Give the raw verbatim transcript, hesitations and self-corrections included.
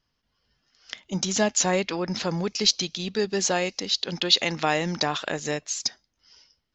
In dieser Zeit wurden vermutlich die Giebel beseitigt und durch ein Walmdach ersetzt.